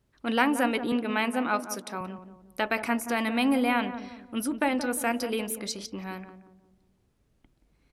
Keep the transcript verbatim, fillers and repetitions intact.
und langsam mit ihnen gemeinsam aufzutauen. Dabei kannst du eine Menge lernen und super interessante Lebensgeschichten hören.